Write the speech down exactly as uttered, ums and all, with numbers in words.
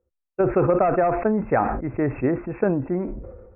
这次和大家分享一些学习圣经